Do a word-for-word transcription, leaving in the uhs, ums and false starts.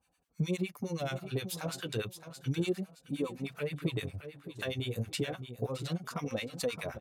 मिरिक मुङा लेप्चा सोदोब मिर य'गनिफ्राय फैदों, जायनि ओंथिया अरजों खामनाय जायगा।